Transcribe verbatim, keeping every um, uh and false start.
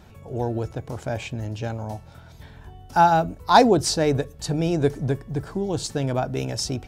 or with the profession in general. Uh, I would say that to me the, the, the coolest thing about being a C